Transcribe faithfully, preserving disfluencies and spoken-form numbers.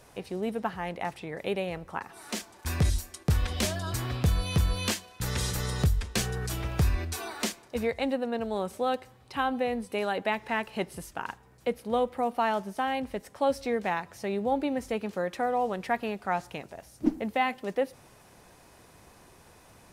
if you leave it behind after your eight A M class. If you're into the minimalist look, Tom Bihn's Daylight Backpack hits the spot. Its low-profile design fits close to your back, so you won't be mistaken for a turtle when trekking across campus. In fact, with this